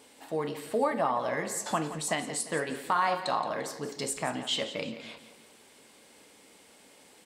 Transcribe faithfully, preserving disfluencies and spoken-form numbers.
forty-four dollars. twenty percent is thirty-five dollars with discounted shipping.